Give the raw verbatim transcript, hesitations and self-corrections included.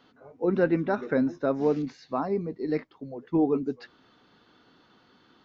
Unter dem Dachfenster wurden zwei mit Elektromotoren betriebene